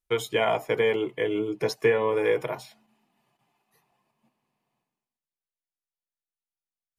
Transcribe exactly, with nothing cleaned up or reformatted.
pues ya hacer el, el testeo de detrás.